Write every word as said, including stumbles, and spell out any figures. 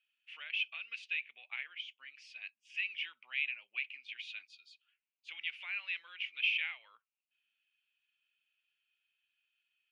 Fresh, unmistakable Irish Spring scent zings your brain and awakens your senses. So when you finally emerge from the shower...